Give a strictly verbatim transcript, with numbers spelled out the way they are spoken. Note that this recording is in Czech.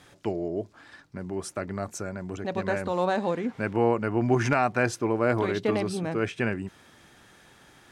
to, nebo stagnace, nebo řekněme... Nebo té stolové hory. Nebo, nebo možná té stolové hory, to ještě, to, zase, to ještě nevím.